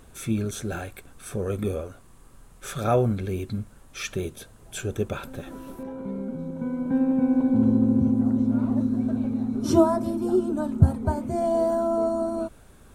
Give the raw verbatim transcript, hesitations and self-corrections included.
feels like for a girl. Frauenleben steht zur Debatte. Yo adivino el parpadeo